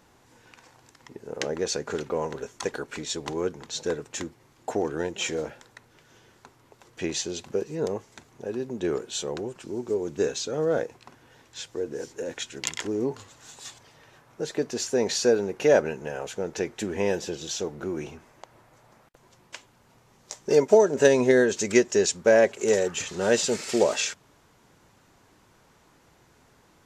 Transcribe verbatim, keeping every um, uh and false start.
You know, I guess I could have gone with a thicker piece of wood instead of two quarter inch uh, pieces, but you know, I didn't do it, so we'll, we'll go with this. Alright, spread that extra glue. Let's get this thing set in the cabinet now. It's going to take two hands since it's so gooey. The important thing here is to get this back edge nice and flush.